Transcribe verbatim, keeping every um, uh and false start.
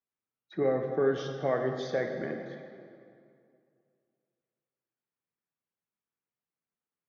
to our first target segment.